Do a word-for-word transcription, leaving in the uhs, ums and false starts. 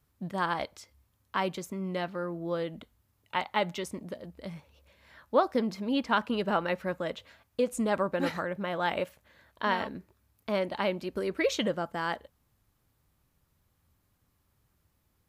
that I just never would, I, I've just, uh, welcome to me talking about my privilege. It's never been a part of my life. Um, yeah. And I'm deeply appreciative of that.